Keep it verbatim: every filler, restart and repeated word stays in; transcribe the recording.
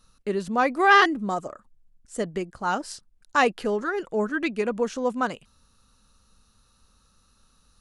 "It is my grandmother," said Big Klaus. "I killed her in order to get a bushel of money."